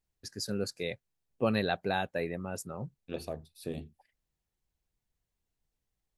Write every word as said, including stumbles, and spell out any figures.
que son los que ponen la plata y demás, ¿no? Exacto, sí.